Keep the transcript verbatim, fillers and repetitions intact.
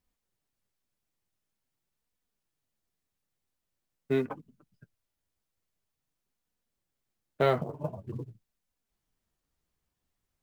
مم. اه.